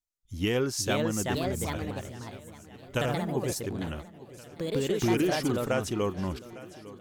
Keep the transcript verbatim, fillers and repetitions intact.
El seamănă de mare. Dar avem o veste bună. Părâșul fraților noștri